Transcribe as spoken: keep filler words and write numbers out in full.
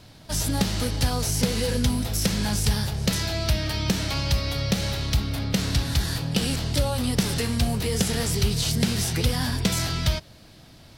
Пытался вернуть назад и тонет в дыму безразличный взгляд.